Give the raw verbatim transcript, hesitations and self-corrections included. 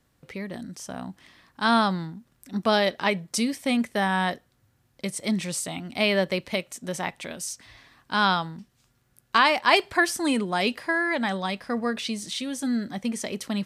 appeared in. So, um, but I do think that it's interesting, A, that they picked this actress. Um, I I personally like her, and I like her work. She's she was in, I think it's A twenty